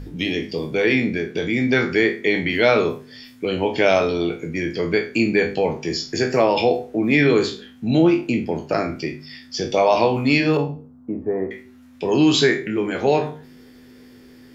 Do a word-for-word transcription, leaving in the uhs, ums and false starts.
director de Inder, del Inder de Envigado, lo mismo que al director de Indeportes. Ese trabajo unido es muy importante. Se trabaja unido y se produce lo mejor